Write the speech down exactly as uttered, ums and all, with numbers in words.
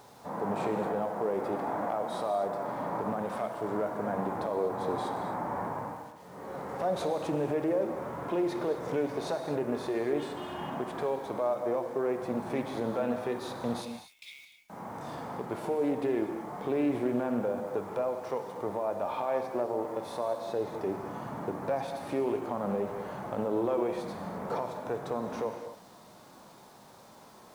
The machine has been operated outside the manufacturer's recommended tolerances. Thanks for watching the video. Please click through to the second in the series, which talks about the operating features and benefits in. But before you do, please remember that Bell trucks provide the highest level of site safety, the best fuel economy and the lowest cost per tonne truck